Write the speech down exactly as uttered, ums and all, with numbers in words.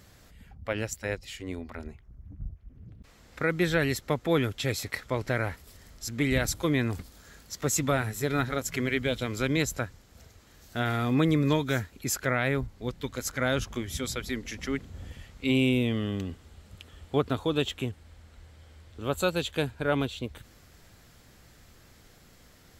Поля стоят еще не убраны. Пробежались по полю часик-полтора. Сбили оскомину. Спасибо зерноградским ребятам за место. Мы немного из краю. Вот только с краюшку. И все совсем чуть-чуть. И вот находочки. Двадцаточка, рамочник.